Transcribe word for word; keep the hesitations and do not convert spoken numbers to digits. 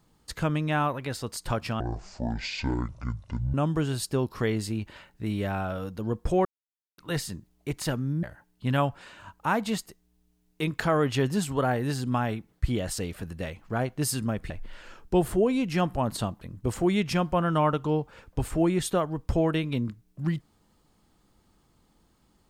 It's coming out. I guess let's touch on it for a second. The numbers are still crazy. The uh, the report. Listen, it's a you know. I just encourage you. This is what I. This is my P S A for the day. Right. This is my P S A. Before you jump on something, before you jump on an article, before you start reporting and re-